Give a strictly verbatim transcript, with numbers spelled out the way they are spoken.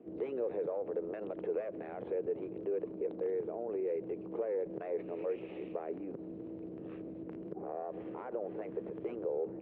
Dingell has offered amendment to that now, said that he can do it if there is only a declared national emergency by you. Uh, I don't think that the Dingell